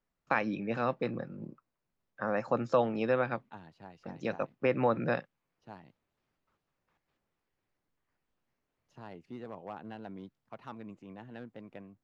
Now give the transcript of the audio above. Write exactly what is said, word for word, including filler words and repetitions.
ฝ่ายหญิงที่เขาเป็นเหมือนอะไรคนทรงอย่างนี้ด้วยป่ะครับอ่าใช่ใช่ใช่เป็นเกี่ยวกับเวทมนต์ด้วยใช่ใช่พี่จะบอกว่านั่นแหละมีเขาทำกันจริงๆนะแล้วมันเป็นกัน